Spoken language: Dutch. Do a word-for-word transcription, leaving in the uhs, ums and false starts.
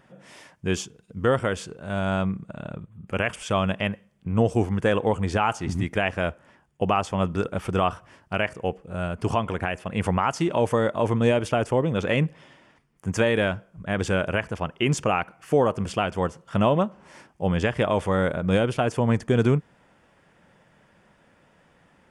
Dus burgers, um, uh, rechtspersonen en non-gouvernementele organisaties... Mm-hmm. die krijgen op basis van het verdrag een recht op uh, toegankelijkheid van informatie... Over, over milieubesluitvorming, dat is één. Ten tweede hebben ze rechten van inspraak voordat een besluit wordt genomen... om een zegje over milieubesluitvorming te kunnen doen.